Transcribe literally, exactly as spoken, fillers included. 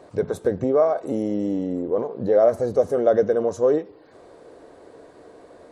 de perspectiva y, bueno, llegar a esta situación en la que tenemos hoy